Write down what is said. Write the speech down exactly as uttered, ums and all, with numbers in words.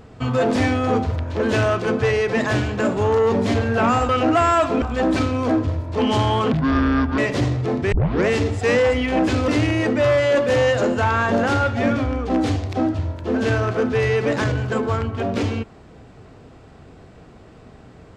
But you love me, baby, and I hope you love and love me too. Come on, baby, baby, say you do me, baby, as I love you. I love you, baby, and I want to be.